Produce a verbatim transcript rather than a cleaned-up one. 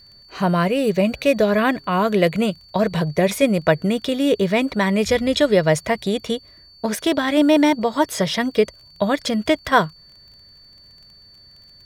हमारे इवैंट के दौरान आग लगने और भगदड़ से निपटने के लिए इवैंट मैनेजर ने जो व्यवस्था की थी, उसके बारे में मैं बहुत सशंकित और चिंतित था।